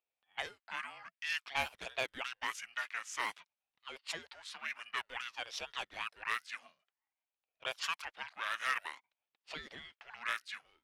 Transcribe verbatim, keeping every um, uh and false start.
है करोड एक लाख भन्दा बढी बासिन्दाका साथ यो चौथो सबैभन्दा बढी जनसङ्ख्या भएको राज्य हो र क्षेत्रफलको आधारमा चौधौं ठुलो राज्य हो।